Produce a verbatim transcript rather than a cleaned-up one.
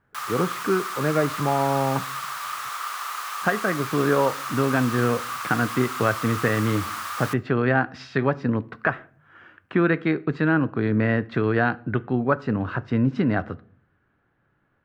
よろしくお願いします。はい、最後数曜動画中かなてわしみせにさて中やしちがつのとか旧暦うちなのくゆめ中やろくがつのはちにちにあた